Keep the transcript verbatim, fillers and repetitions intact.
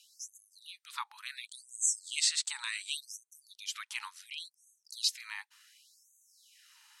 που θα μπορεί να εξηγήσεις και να γίνει στο κοινοβούλιο και στην